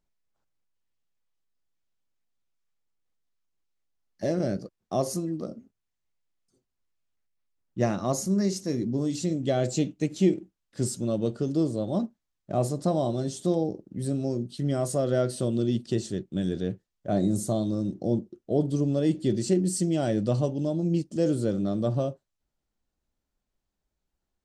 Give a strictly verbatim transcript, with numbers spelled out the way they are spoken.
Evet, aslında yani aslında işte bu işin gerçekteki kısmına bakıldığı zaman ya aslında tamamen işte o bizim o kimyasal reaksiyonları ilk keşfetmeleri, yani insanlığın o, o durumlara ilk girdiği şey bir simyaydı. Daha bunu ama mitler üzerinden daha